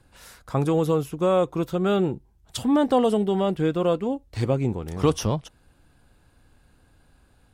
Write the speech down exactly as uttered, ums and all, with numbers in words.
강정호 선수가 그렇다면 천만 달러 정도만 되더라도 대박인 거네요. 그렇죠.